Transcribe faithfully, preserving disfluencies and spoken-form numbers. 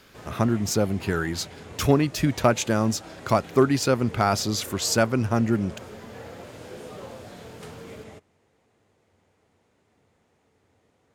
one hundred seven carries, twenty-two touchdowns, caught thirty-seven passes for seven hundred.